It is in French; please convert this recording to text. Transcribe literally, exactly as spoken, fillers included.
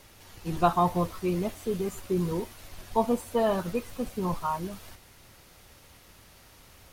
Il va rencontrer Mercedes Peinot, professeure d'expression orale.